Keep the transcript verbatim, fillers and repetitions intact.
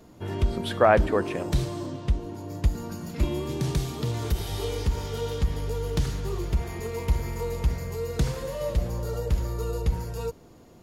subscribe to our channel.